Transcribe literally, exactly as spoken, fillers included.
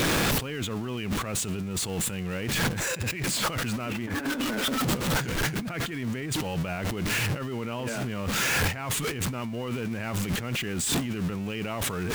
players are really impressive in this whole thing, right? As far as not being, not getting baseball back, but everyone else, yeah. you know, half, if not more than half of the country has either been laid off or